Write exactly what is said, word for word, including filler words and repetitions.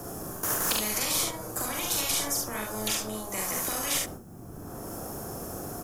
In addition, communications problems mean that the public